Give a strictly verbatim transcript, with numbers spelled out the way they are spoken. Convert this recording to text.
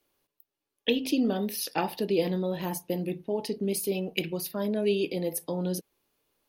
Eighteen months after the animal has been reported missing, it was finally in its owner's